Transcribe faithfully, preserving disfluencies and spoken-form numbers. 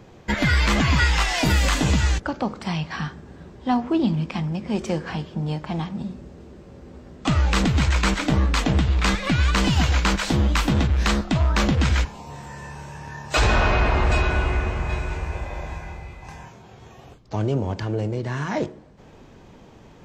ก็ตกใจค่ะเราผู้หญิงด้วยกันไม่เคยเจอใครกินเยอะขนาดนี้ตอนนี้หมอทำอะไรไม่ได้